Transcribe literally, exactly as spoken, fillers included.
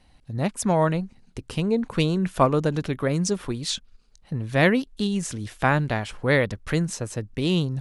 The next morning, the king and queen followed the little grains of wheat and very easily found out where the princess had been.